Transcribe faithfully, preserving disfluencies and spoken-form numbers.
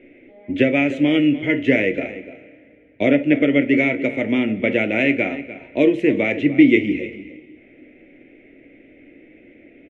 जब आसमान फट जाएगा और अपने परवरदिगार का फरमान बजा लाएगा और उसे वाजिब भी यही है।